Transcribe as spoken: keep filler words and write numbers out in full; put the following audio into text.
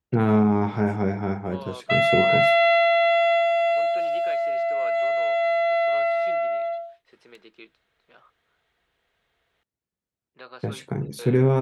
ああ、はいはいはいはい、もう、確かにそうかもし本当に理解してる人は、どの、もうその瞬時に説明できる。いや、だからそうい確かに。それう、は